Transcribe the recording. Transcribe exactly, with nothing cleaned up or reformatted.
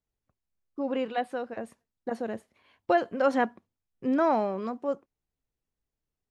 Cubrir las hojas, las horas. Pues, o sea, no, no puedo.